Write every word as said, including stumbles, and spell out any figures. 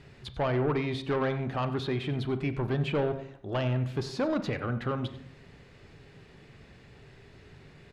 its priorities during conversations with the provincial land facilitator in terms